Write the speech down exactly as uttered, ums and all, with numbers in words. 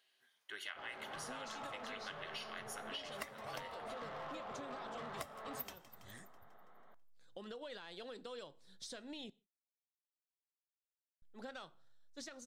Durch Ereignisse und Entwicklungen der Schweizer Geschichte geprägt. 我们的未来永远都有神秘。你们看到，这像是